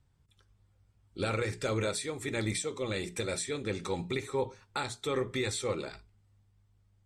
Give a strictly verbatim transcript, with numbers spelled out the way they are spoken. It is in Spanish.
La restauración finalizó con la instalación del complejo Astor Piazzolla.